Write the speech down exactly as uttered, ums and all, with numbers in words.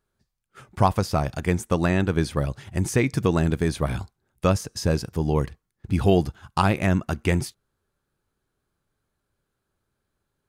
Prophesy against the land of Israel, and say to the land of Israel, Thus says the Lord, Behold, I am against